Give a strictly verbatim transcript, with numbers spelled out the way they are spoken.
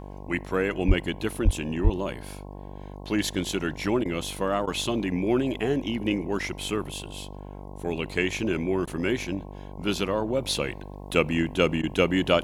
We pray it will make a difference in your life. Please consider joining us for our Sunday morning and evening worship services. For location and more information, visit our website, w w w dot